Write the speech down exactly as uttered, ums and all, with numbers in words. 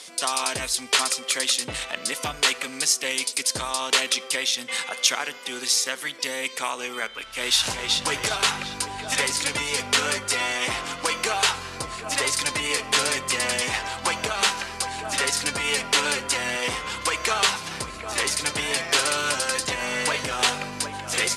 Thought have some concentration, and if I make a mistake, it's called education. I try to do this every day, call it replication. Wake up, today's gonna be a good day. Wake up, today's gonna be a good day. Wake up, today's gonna be a good day. Wake up, today's gonna be a good day. Wake up, today's